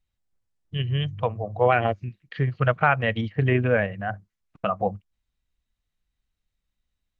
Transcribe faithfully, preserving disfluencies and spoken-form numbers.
อือฮึผมผมก็ว่าคือคุณภาพเนี่ยดีขึ้นเรื่อยๆนะสำหรับผม